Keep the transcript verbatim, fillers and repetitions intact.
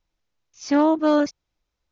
消防